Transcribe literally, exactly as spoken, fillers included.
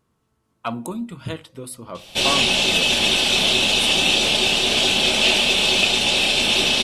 I'm going to hate those who have found freedom.